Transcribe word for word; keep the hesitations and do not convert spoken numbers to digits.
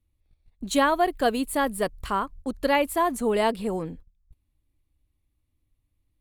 ज्यावर कवीचा जथ्था उतरायचा झोळ्या घेऊन.